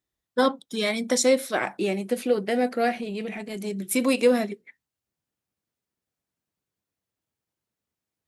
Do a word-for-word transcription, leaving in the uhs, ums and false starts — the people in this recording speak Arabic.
بالضبط، يعني أنت شايف ع يعني طفل قدّامك رايح يجيب الحاجة دي، بتسيبه يجيبها ليه؟